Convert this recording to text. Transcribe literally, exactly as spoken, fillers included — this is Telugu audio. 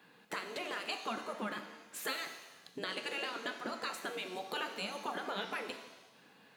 తండ్రిలాగే కొడుకు కూడా. సార్, నలుగురిలో ఉన్నప్పుడు కాస్త మీ ముక్కులో దేవుకోవడం ఆపండి.